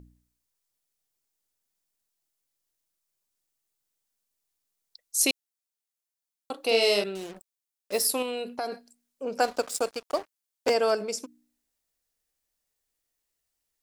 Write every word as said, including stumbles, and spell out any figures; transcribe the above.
Sí, porque, mm, es un tan un tanto exótico, pero al mismo